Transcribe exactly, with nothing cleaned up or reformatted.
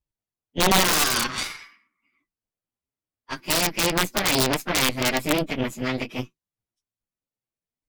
No. Ok, ok, vas por ahí, vas por ahí. Federación Internacional de qué?